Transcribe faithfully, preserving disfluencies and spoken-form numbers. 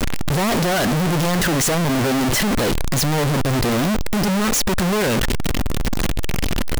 That done, he began to examine the ring intently, as Moore had been doing, and did not speak a word.